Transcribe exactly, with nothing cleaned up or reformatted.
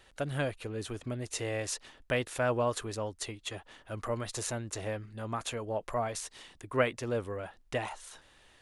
Then Hercules, with many tears, bade farewell to his old teacher, and promised to send to him, no matter at what price, the great deliverer, Death.